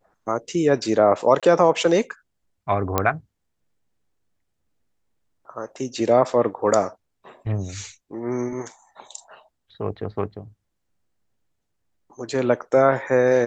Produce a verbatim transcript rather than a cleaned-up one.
हाथी या जिराफ, और क्या था ऑप्शन एक? और घोड़ा। हाथी, जिराफ और घोड़ा। हम्म। हम्म, सोचो सोचो। मुझे लगता है